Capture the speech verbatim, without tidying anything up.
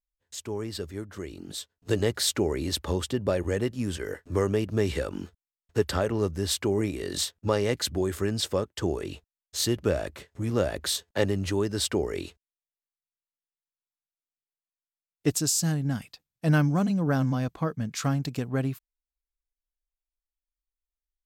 Stories of your dreams. The next story is posted by Reddit user Mermaid Mayhem. The title of this story is My Ex-Boyfriend's Fuck Toy. Sit back, relax, and enjoy the story. It's a Saturday night, and I'm running around my apartment trying to get ready.